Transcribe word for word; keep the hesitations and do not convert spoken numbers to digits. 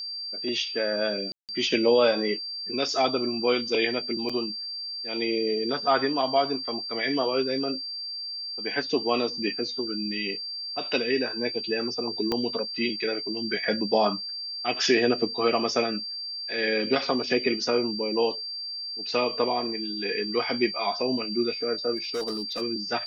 مفيش آه، مفيش اللي هو يعني الناس قاعده بالموبايل زي هنا في المدن. يعني الناس قاعدين مع بعض فمجتمعين مع بعض دايما، فبيحسوا بونس، بيحسوا بان حتى العيله هناك تلاقيها مثلا كلهم مترابطين كده، كلهم بيحبوا بعض. عكس هنا في القاهره مثلا، آه، بيحصل مشاكل بسبب الموبايلات، وبسبب طبعا ال- الواحد بيبقى اعصابه مشدوده شويه بسبب الشغل وبسبب الزحمه.